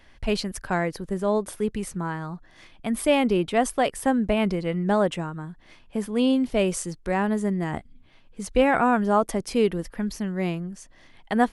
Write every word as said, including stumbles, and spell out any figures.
patience cards with his old sleepy smile, and Sandy dressed like some bandit in melodrama, his lean face as brown as a nut, his bare arms all tattooed with crimson rings, and the